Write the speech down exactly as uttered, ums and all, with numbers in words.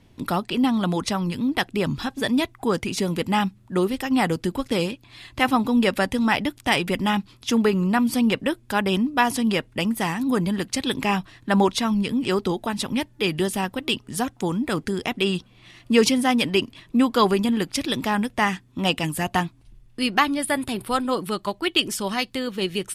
Có kỹ năng là một trong những đặc điểm hấp dẫn nhất của thị trường Việt Nam đối với các nhà đầu tư quốc tế. Theo Phòng Công nghiệp và Thương mại Đức tại Việt Nam, trung bình năm doanh nghiệp Đức có đến ba doanh nghiệp đánh giá nguồn nhân lực chất lượng cao là một trong những yếu tố quan trọng nhất để đưa ra quyết định rót vốn đầu tư ép đê i. Nhiều chuyên gia nhận định nhu cầu về nhân lực chất lượng cao nước ta ngày càng gia tăng. Ủy ban Nhân dân thành phố Hà Nội vừa có quyết định số hai mươi tư về việc